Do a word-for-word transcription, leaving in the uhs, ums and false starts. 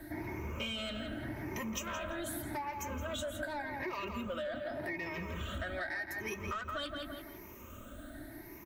and the driver spots and rushes his car. There are a lot of people there. I don't know what they're doing. And we're actually, our client